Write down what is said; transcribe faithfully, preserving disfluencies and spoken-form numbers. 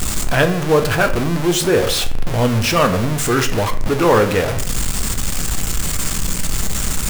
And what happened was this. Longshoremen first locked the door again.